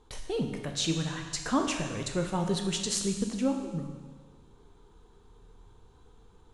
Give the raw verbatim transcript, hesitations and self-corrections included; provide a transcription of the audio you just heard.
To think that she would act contrary to her father's wish to sleep in the drawing room.